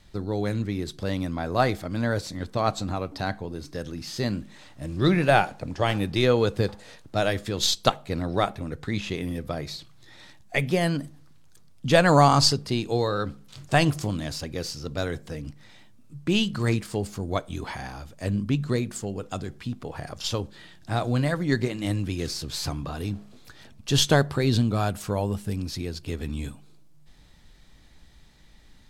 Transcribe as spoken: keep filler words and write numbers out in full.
The Roe envy is playing in my life. I'm interested in your thoughts on how to tackle this deadly sin and root it out. I'm trying to deal with it, but I feel stuck in a rut and would appreciate any advice. Again, generosity or thankfulness, I guess, is a better thing. Be grateful for what you have and be grateful what other people have. So uh, whenever you're getting envious of somebody, just start praising God for all the things he has given you.